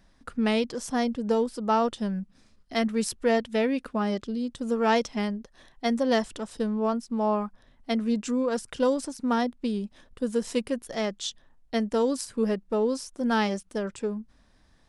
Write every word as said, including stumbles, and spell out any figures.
made a sign to those about him, and we spread very quietly to the right hand and the left of him once more, and we drew as close as might be to the thicket's edge, and those who had bows the nighest thereto.